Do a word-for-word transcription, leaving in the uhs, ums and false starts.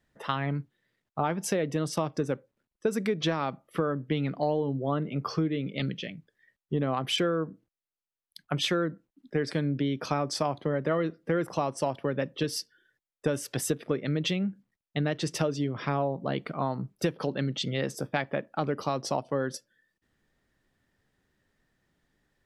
time. Uh, I would say Identisoft does a does a good job for being an all-in-one, including imaging. You know, I'm sure I'm sure there's going to be cloud software. There are, there is cloud software that just does specifically imaging, and that just tells you how like um, difficult imaging is. The fact that other cloud softwares